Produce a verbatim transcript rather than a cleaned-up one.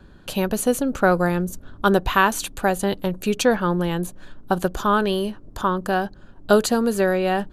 campuses and programs on the past, present, and future homelands of the Pawnee, Ponca, Otoe, Missouri,